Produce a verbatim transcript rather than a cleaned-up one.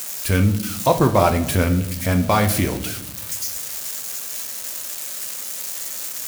Upper Boddington and Byfield.